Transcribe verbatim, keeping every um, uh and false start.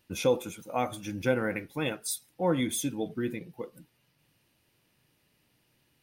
the shelters with oxygen-generating plants, or use suitable breathing equipment.